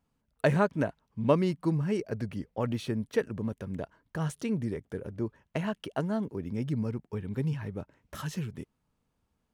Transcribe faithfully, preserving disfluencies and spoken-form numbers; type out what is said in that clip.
ꯑꯩꯍꯥꯛꯅ ꯃꯃꯤ ꯀꯨꯝꯍꯩ ꯑꯗꯨꯒꯤ ꯑꯣꯗꯤꯁꯟ ꯆꯠꯂꯨꯕ ꯃꯇꯝꯗ ꯀꯥꯁꯇꯤꯡ ꯗꯤꯔꯦꯛꯇꯔ ꯑꯗꯨ ꯑꯩꯍꯥꯛꯀꯤ ꯑꯉꯥꯡ ꯑꯣꯏꯔꯤꯉꯩꯒꯤ ꯃꯔꯨꯞ ꯑꯣꯏꯔꯝꯒꯅꯤ ꯍꯥꯏꯕ ꯊꯥꯖꯔꯨꯗꯦ ꯫